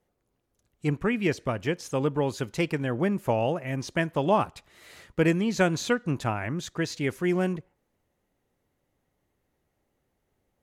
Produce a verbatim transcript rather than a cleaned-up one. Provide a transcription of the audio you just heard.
In previous budgets, the Liberals have taken their windfall and spent the lot. But in these uncertain times, Chrystia Freeland